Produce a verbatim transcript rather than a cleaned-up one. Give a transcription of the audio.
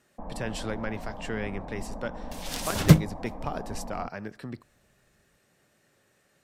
potential like manufacturing in places, but funding is a big part to start, and it can be